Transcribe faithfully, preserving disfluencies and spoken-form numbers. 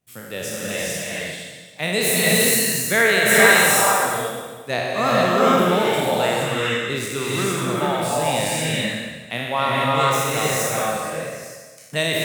from destination. And this is very insightful that unremovable is the root of all sin. And why we must see ourselves. Then if